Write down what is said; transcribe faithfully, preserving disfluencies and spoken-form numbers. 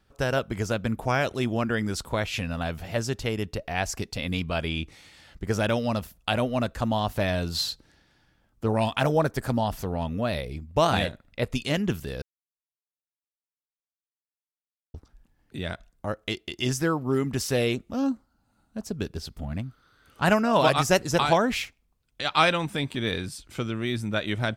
that up because I've been quietly wondering this question and I've hesitated to ask it to anybody because I don't want to I don't want to come off as the wrong I don't want it to come off the wrong way. But yeah. at the end of this, yeah, are, is there room to say, well, that's a bit disappointing? I don't know. Well, is that is that I, harsh? I don't think it is, for the reason that you've had